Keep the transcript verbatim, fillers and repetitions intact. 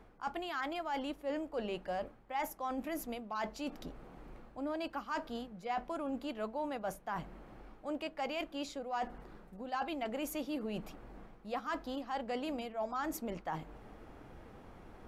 अपनी आने वाली फिल्म को लेकर प्रेस कॉन्फ्रेंस में बातचीत की। उन्होंने कहा कि जयपुर उनकी रगों में बसता है। उनके करियर की शुरुआत गुलाबी नगरी से ही हुई थी। यहाँ की हर गली में रोमांस मिलता है।